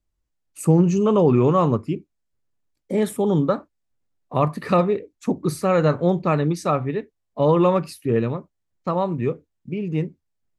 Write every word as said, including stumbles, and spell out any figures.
Sonucunda ne oluyor onu anlatayım. En sonunda artık abi çok ısrar eden on tane misafiri ağırlamak istiyor eleman. Tamam diyor. Bildiğin